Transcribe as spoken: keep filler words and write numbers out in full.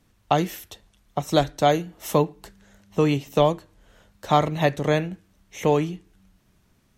Aifft, athletau, ffowc, ddwyieithog, carnhedryn, llwy.